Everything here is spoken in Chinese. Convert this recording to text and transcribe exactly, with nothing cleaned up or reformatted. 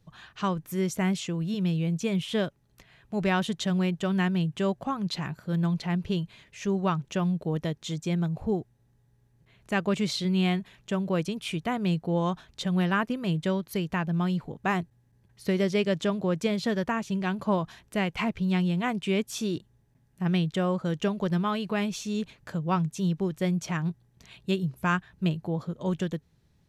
耗资三十五亿美元建设，目标是成为中南美洲矿产和农产品输往中国的直接门户。在过去十年，中国已经取代美国成为拉丁美洲最大的贸易伙伴。随着这个中国建设的大型港口在太平洋沿岸崛起，南美洲和中国的贸易关系渴望进一步增强，也引发美国和欧洲的